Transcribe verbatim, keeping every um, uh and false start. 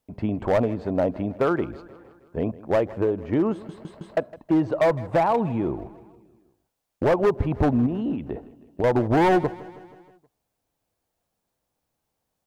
nineteen twenties and nineteen thirties. Think like the Jews. That is of value. What will people need? Well, the world